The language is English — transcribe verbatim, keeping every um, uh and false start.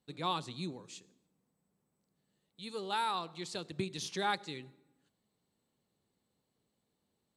the gods that you worship. You've allowed yourself to be distracted